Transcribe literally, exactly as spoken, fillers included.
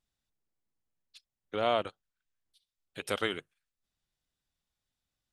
Claro, es terrible.